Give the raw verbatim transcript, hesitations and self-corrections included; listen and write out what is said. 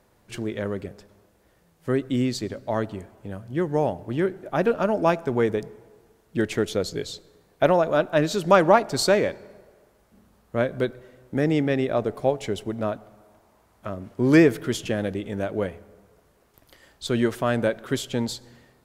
spiritually arrogant. Very easy to argue. You know, you're wrong. Well, you're, I don't. I don't like the way that your church does this. I don't like. And it's just my right to say it, right? But many, many other cultures would not um, live Christianity in that way. So you'll find that Christians